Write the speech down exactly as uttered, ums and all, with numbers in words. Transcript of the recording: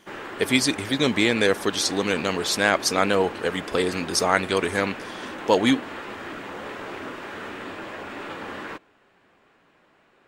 if he's if he's going to be in there for just a limited number of snaps, and I know every play isn't designed to go to him, but we